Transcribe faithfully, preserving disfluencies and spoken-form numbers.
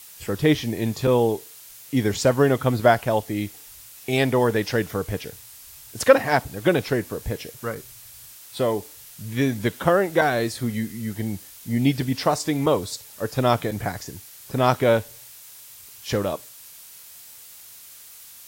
rotation until either Severino comes back healthy and or they trade for a pitcher. It's going to happen. They're going to trade for a pitcher. Right. So the the current guys who you, you can you need to be trusting most are Tanaka and Paxton. Tanaka showed up.